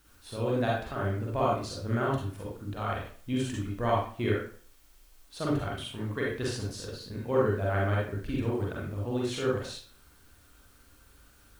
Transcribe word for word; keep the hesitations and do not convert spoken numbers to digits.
So in that time the bodies of the mountain folk who died used to be brought here, sometimes from great distances, in order that I might repeat over them the holy service.